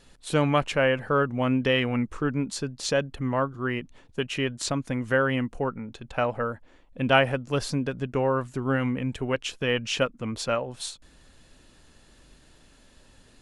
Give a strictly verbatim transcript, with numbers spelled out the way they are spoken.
So much I had heard one day when Prudence had said to Marguerite that she had something very important to tell her, and I had listened at the door of the room into which they had shut themselves.